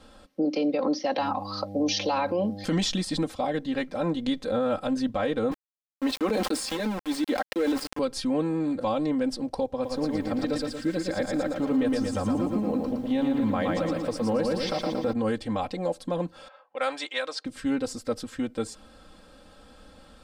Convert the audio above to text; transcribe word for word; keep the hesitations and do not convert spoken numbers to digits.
mit denen wir uns ja da auch umschlagen. Für mich schließt sich eine Frage direkt an, die geht äh, an Sie beide. Mich würde interessieren, wie Sie die aktuelle Situation wahrnehmen, wenn es um Kooperation geht. Haben Sie das Gefühl, dass die einzelnen Akteure mehr zusammenrücken und probieren, gemeinsam etwas Neues zu schaffen oder neue Thematiken aufzumachen? Oder haben Sie eher das Gefühl, dass es dazu führt, dass